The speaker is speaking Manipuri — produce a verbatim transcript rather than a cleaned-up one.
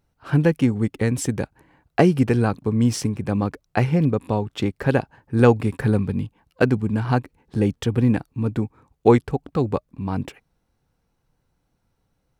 ꯍꯟꯗꯛꯀꯤ ꯋꯤꯛꯑꯦꯟꯁꯤꯗ ꯑꯩꯒꯤꯗ ꯂꯥꯛꯄ ꯃꯤꯁꯤꯡꯒꯤꯗꯃꯛ ꯑꯍꯦꯟꯕ ꯄꯥꯎ-ꯆꯦ ꯈꯔ ꯂꯧꯒꯦ ꯈꯜꯂꯝꯕꯅꯤ ꯑꯗꯨꯕꯨ ꯅꯍꯥꯛ ꯂꯩꯇ꯭ꯔꯕꯅꯤꯅ ꯃꯗꯨ ꯑꯣꯏꯊꯣꯛꯇꯧꯕ ꯃꯥꯟꯗ꯭ꯔꯦ꯫